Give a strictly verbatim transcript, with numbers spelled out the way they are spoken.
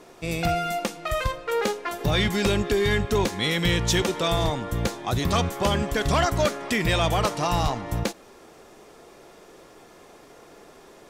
Bible అంటే ఏంటో మేమే చెబుతాం, అది తప్పంటే తొడగొట్టి నిలబడతాం.